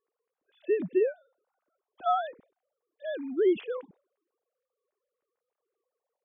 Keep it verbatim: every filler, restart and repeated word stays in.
Cynthia, Ty, and Rachel.